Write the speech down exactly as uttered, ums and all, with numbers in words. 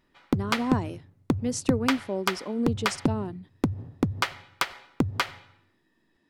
Not I. Mister Wingfold is only just gone.